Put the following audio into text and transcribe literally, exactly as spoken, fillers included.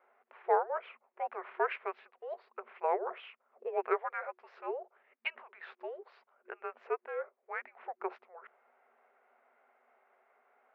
Farmers brought their fresh vegetables and flowers, or whatever they had to sell, into these stalls and then sat there waiting for customers.